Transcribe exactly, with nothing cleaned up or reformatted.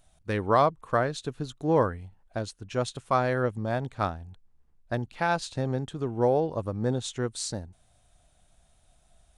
They rob Christ of his glory as the justifier of mankind and cast him into the role of a minister of sin.